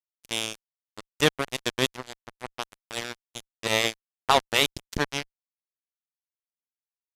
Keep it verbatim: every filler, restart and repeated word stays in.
the different individuals, the players each day, how they contribute.